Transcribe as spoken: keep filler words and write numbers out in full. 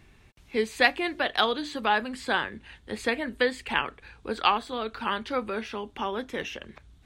His second but eldest surviving son, the second Viscount, was also a controversial politician.